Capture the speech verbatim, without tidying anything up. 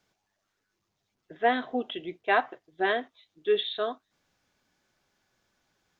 vingt route du Cap, vingt, deux cents,